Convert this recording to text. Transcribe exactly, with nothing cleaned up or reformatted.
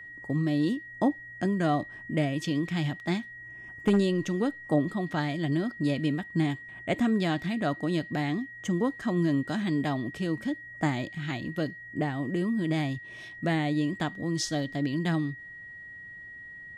của Mỹ, Úc, Ấn Độ để triển khai hợp tác. Tuy nhiên, Trung Quốc cũng không phải là nước dễ bị bắt nạt. Để thăm dò thái độ của Nhật Bản, Trung Quốc không ngừng có hành động khiêu khích tại hải vực đảo Điếu Ngư Đài và diễn tập quân sự tại Biển Đông.